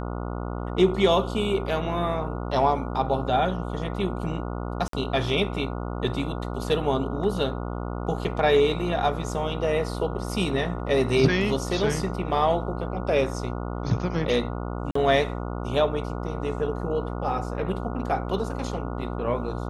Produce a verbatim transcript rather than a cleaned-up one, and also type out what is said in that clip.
E o pior que é uma, é uma abordagem que a gente, que, assim, a gente, eu digo, tipo, o ser humano usa porque pra ele a visão ainda é sobre si, né? É de sim, você sim. não se sentir mal com o que acontece. Exatamente. É, não é realmente entender pelo que o outro passa. É muito complicado. Toda essa questão de drogas